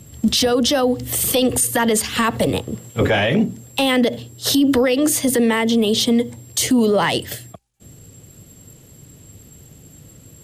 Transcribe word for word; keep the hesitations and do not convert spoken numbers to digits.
JoJo thinks that is happening. Okay. And he brings his imagination to life.